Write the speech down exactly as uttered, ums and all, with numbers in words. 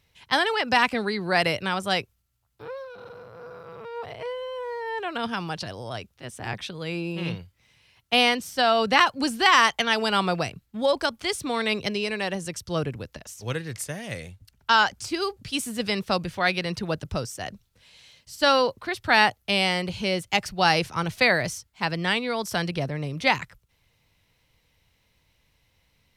And then I went back and reread it, and I was like, mm, I don't know how much I like this, actually. Hmm. And so that was that, and I went on my way. Woke up this morning, and the internet has exploded with this. What did it say? Uh, two pieces of info before I get into what the post said. So Chris Pratt and his ex-wife, Anna Faris, have a nine-year-old son together named Jack.